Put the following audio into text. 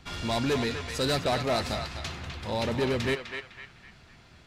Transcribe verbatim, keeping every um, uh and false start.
मामले में सजा काट रहा था और अभी अभी अपडेट